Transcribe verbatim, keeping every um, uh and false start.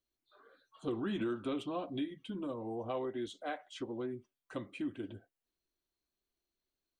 The reader does not need to know how it is actually computed.